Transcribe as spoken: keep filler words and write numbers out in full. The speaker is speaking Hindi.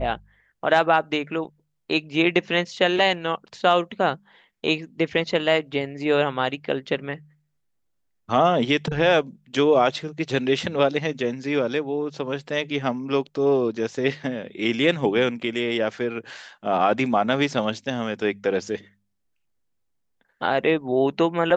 या। और अब आप देख लो, एक ये डिफरेंस चल रहा है नॉर्थ साउथ का, एक डिफरेंस चल रहा है जेंजी और हमारी कल्चर में। हाँ ये तो है। अब जो आजकल की जनरेशन वाले हैं, जेंजी वाले, वो समझते हैं कि हम लोग तो जैसे एलियन हो गए उनके लिए, या फिर आदि मानव ही समझते हैं हमें तो एक तरह से। अरे वो तो मतलब